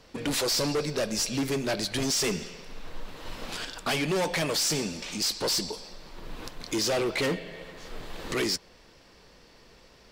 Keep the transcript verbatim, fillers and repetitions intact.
do for somebody that is living, that is doing sin. And you know what kind of sin is possible. Is that okay? Praise God.